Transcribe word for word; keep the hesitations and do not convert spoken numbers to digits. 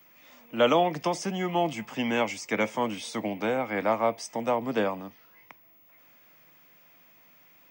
La langue d'enseignement du primaire jusqu'à la fin du secondaire est l'arabe standard moderne.